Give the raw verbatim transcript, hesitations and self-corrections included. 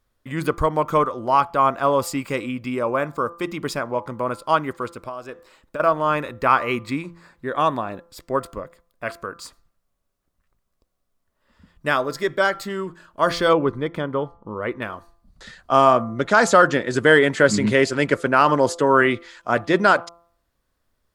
Use the promo code LOCKEDON, L O C K E D O N, for a fifty percent welcome bonus on your first deposit. bet online dot a g, your online sportsbook experts. Now, let's get back to our show with Nick Kendall right now. Um, Mekhi Sargent is a very interesting mm-hmm. case. I think a phenomenal story. Uh, did not